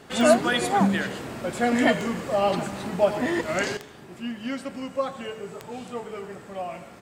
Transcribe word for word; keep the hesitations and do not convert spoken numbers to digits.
Just placement here. I tell you the blue, um, blue bucket, alright? If you use the blue bucket, there's a hose over there we're going to put on.